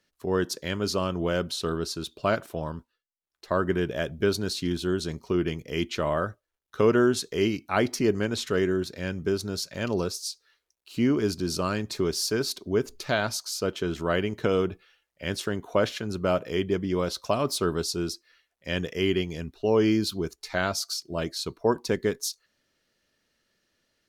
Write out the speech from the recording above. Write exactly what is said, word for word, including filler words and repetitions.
for its Amazon Web Services platform targeted at business users, including H R, coders, I T administrators, and business analysts. Q is designed to assist with tasks such as writing code, answering questions about A W S cloud services, and aiding employees with tasks like support tickets,